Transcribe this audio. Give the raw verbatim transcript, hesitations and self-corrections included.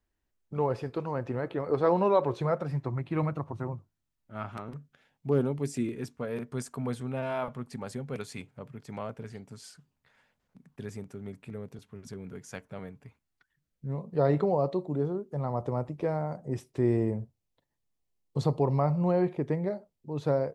novecientos noventa y nueve kilómetros, o sea, uno lo aproxima a trescientos mil kilómetros por segundo. Ajá. Bueno, pues sí, es, pa- eh, pues como es una aproximación, pero sí, aproximaba a trescientos mil kilómetros por segundo, exactamente. ¿No? Y ahí como dato curioso, en la matemática, este, o sea, por más nueve que tenga, o sea,